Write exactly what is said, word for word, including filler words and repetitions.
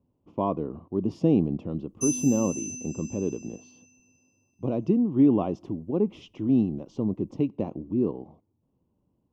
father were the same in terms of personality and competitiveness. But I didn't realize to what extreme that someone could take that will.